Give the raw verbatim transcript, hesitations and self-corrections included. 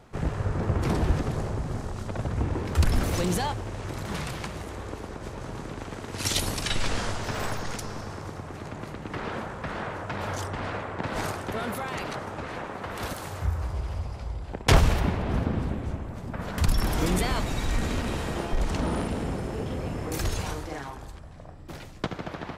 Wings up. Throwing frag. Wings out.